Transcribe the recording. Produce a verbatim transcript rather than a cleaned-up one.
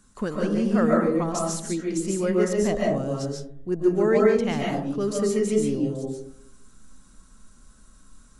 Quinley hurried across the street to see where his pet was, with the worried Tabby close at his heels.